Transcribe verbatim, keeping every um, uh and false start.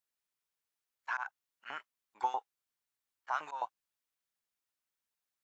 たんご単語